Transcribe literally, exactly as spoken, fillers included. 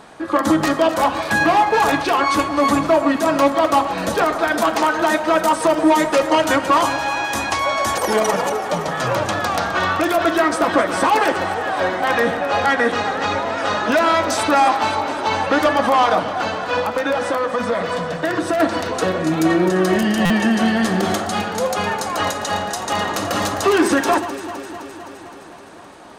Come with the baba. No boy can't check me with no weed and no gaba. Can't climb bad man like ladder. Some boy them on them now. Yeah man. Big up the gangster friends. Sound it. Any, any. Youngster. Big up my father. I'm in there to represent. Him say. Please,